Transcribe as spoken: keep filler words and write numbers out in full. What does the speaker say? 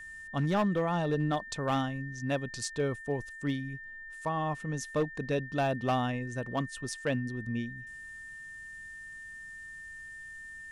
On yonder island not to rise, never to stir forth free, far from his folk a dead lad lies, that once was friends with me.